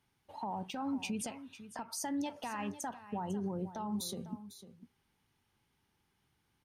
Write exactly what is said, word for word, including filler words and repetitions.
何莊主席及新一屆執委會當選